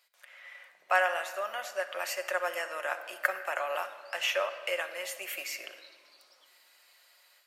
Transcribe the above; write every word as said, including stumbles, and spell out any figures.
Per a les dones de classe treballadora i camperola, això era més difícil.